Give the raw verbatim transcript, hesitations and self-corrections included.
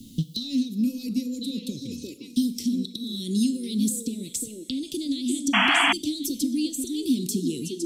I have no idea what you're talking about. Oh, come on. You were in hysterics. Anakin and I had to beg the council to reassign him to you.